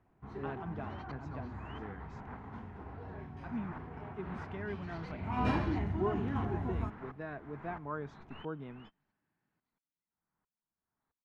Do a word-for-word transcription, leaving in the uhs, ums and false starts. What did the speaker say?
So that, I'm done. That I'm done. Very scary. I mean, it was scary when I was like, oh, well, here's the thing with that with that Mario sixty-four game.